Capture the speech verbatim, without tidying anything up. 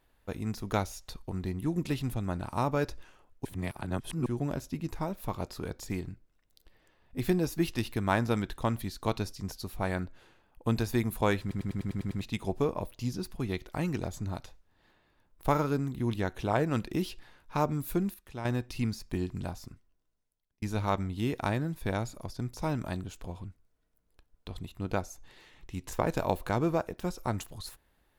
bei Ihnen zu Gast, um den Jugendlichen von meiner Arbeit und einer Führung als Digitalpfarrer zu erzählen. Ich finde es wichtig, gemeinsam mit Konfis Gottesdienst zu feiern, und deswegen freue ich mich, mich die Gruppe auf dieses Projekt eingelassen hat. Pfarrerin Julia Klein und ich haben fünf kleine Teams bilden lassen. Diese haben je einen Vers aus dem Psalm eingesprochen. Doch nicht nur das. Die zweite Aufgabe war etwas anspruchsvoll.